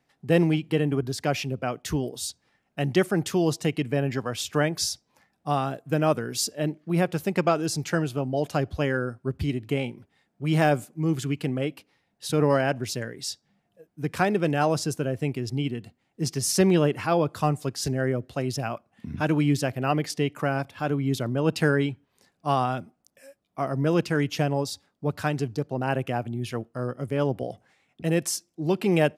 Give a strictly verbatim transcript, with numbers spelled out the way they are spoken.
Then we get into a discussion about tools. And different tools take advantage of our strengths uh, than others. And we have to think about this in terms of a multiplayer repeated game. We have moves we can make, so do our adversaries. The kind of analysis that I think is needed is to simulate how a conflict scenario plays out. Mm-hmm. How do we use economic statecraft? How do we use our military, uh, our military channels? What kinds of diplomatic avenues are, are available? And it's looking at